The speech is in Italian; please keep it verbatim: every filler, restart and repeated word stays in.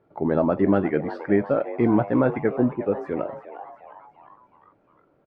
come la matematica discreta e matematica computazionale.